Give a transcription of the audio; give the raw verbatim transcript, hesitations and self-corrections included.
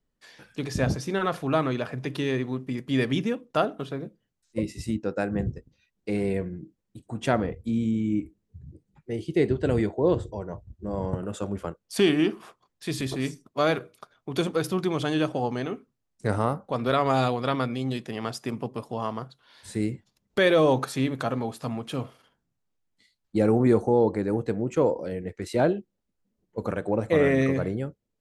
yo que sé, asesinan a fulano y la gente quiere, pide vídeo, tal, no sé qué. Sí, sí, sí, totalmente. Eh, escúchame, ¿y me dijiste que te gustan los videojuegos o no? No, no sos muy fan. Sí, sí, sí, sí. A ver, estos estos últimos años ya juego menos. Ajá, Cuando era más, cuando era más niño y tenía más tiempo, pues jugaba más. sí. Pero que sí, claro, me gusta mucho. ¿Y algún videojuego que te guste mucho en especial o que recuerdes con, con Eh, cariño?